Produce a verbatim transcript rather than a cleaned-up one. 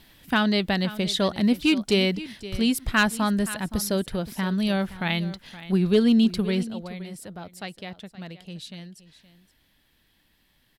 found it beneficial, and if you did, please pass on this episode to a family or a friend. We really need to raise awareness about psychiatric medications.